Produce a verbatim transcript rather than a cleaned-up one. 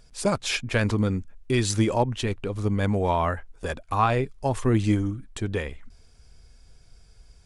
Such, gentlemen, is the object of the memoir that I offer you today.